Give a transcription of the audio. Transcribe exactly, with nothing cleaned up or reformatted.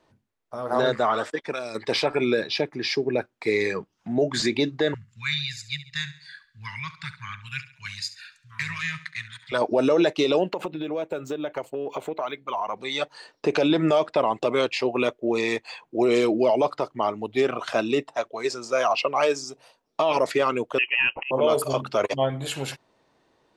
انا لا، بحاول. ده على فكرة انت شغل شكل شغلك آه، مجزي جدا كويس جدا، وعلاقتك مع المدير كويس. ايه رأيك ان لا، ولا اقول لك ايه، لو انت فاضي دلوقتي انزل لك افوت افوت عليك بالعربية، تكلمنا اكتر عن طبيعة شغلك و... و... وعلاقتك مع المدير خليتها كويسة ازاي، عشان عايز اعرف يعني وكده شغلك خلاص، اكتر يعني. ما عنديش مشكله.